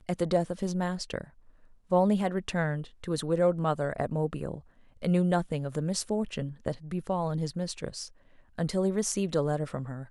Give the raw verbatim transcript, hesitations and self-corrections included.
at the death of his master, Volney had returned to his widowed mother at Mobile, and knew nothing of the misfortune that had befallen his mistress, until he received a letter from her,